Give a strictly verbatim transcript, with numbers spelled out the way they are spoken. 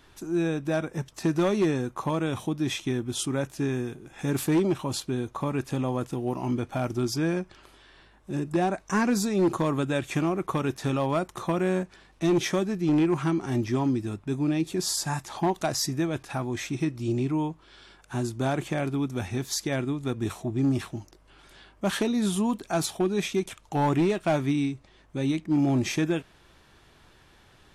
در ابتدای کار خودش که به صورت حرفه‌ای میخواست به کار تلاوت قرآن بپردازه، در عرض این کار و در کنار کار تلاوت کار انشاد دینی رو هم انجام میداد، به گونه‌ای که صدها قصیده و تواشیح دینی رو از بر کرده بود و حفظ کرده بود و به خوبی میخوند و خیلی زود از خودش یک قاری قوی و یک منشد